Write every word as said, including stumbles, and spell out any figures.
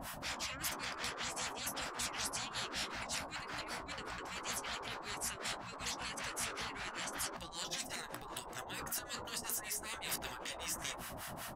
К нему активно относятся и сами автомобилисты.